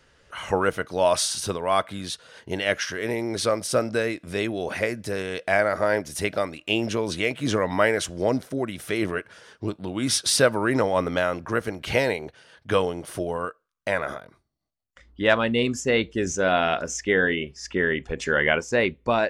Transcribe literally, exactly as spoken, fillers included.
horrific loss to the Rockies in extra innings on Sunday. They will head to Anaheim to take on the Angels. Yankees are a minus one forty favorite with Luis Severino on the mound, Griffin Canning going for Anaheim. Yeah, my namesake is uh, a scary, scary pitcher, I got to say. But